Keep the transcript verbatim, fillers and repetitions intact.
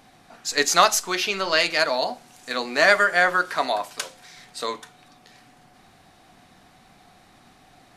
It's not squishing the leg at all. It'll never ever come off though. So